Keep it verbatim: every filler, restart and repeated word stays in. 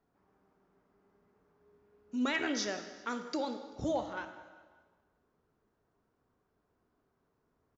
Менеджер Антон Гога.